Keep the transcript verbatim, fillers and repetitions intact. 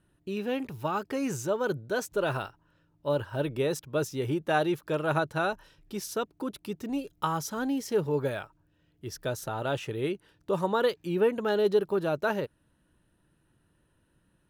Event वाकई ज़बरदस्त रहा और हर गेस्ट बस यही तारीफ़ कर रहा था कि सब कुछ कितनी आसानी से हो गया। इसका सारा श्रेय तो हमारे इवेंट मैनेजर को जाता है।